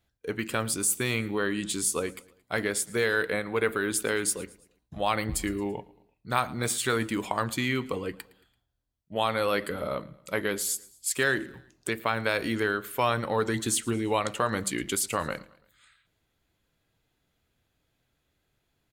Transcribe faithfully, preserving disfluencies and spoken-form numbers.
it becomes this thing where you just like, I guess there, and whatever is there is like wanting to not necessarily do harm to you, but like want to like, uh, I guess, scare you. They find that either fun or they just really want to torment you, just to torment.